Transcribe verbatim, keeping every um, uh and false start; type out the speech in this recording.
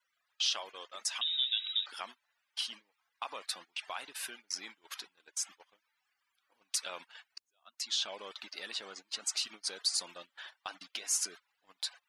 Shoutout ans Ram Kino Abaton, wo ich beide Filme sehen durfte in der letzten Woche. Und ähm, dieser Anti-Shoutout geht ehrlicherweise nicht ans Kino selbst, sondern an die Gäste und